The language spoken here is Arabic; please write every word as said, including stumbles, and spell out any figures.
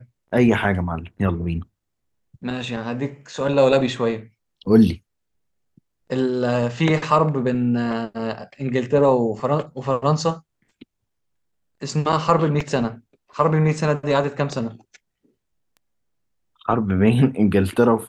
اي حاجه يا معلم، يلا بينا. ماشي، هديك سؤال لولبي شوية. قول لي. ال- في حرب بين آه، إنجلترا وفرن- وفرنسا، اسمها حرب المئة سنة. حرب المئة سنة دي قعدت كام سنة؟ حرب بين انجلترا